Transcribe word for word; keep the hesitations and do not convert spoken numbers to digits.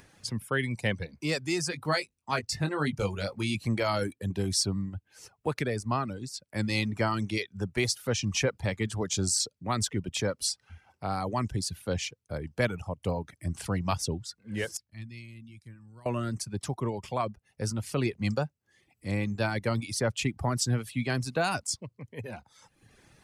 some freedom camping. Yeah, there's a great itinerary builder where you can go and do some wicked as manus and then go and get the best fish and chip package, which is one scoop of chips, uh, one piece of fish, a battered hot dog, and three mussels. Yes. And then you can roll on into the Tokoroa Club as an affiliate member and uh, go and get yourself cheap pints and have a few games of darts. Yeah.